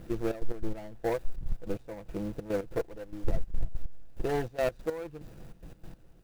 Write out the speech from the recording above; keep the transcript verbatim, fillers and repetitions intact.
these rails were designed for, but there's so much room you can really put whatever you like. There's uh, storage